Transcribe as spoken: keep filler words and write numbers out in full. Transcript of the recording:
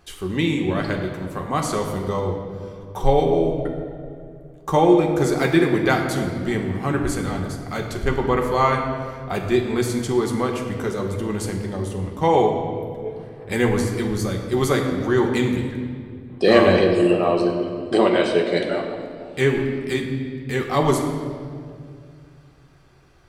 for me, where I had to confront myself and go, Cole, Cole, because I did it with Dot too, being one hundred percent honest. I, To Pimp a Butterfly, I didn't listen to as much because I was doing the same thing I was doing to Cole, and it was it was like it was like real envy. Damn, um, I hit me when I was in, when that shit came out. It it, it I was